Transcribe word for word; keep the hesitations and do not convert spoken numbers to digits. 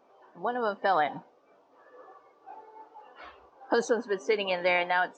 One of them fell in. This one's been sitting in there, and now it's